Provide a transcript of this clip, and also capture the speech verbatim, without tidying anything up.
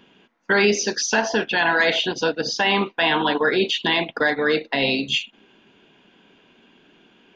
Three successive generations of the same family were each named Gregory Page.